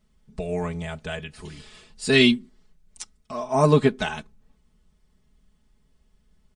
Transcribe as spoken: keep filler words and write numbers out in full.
boring, outdated footy. See, I look at that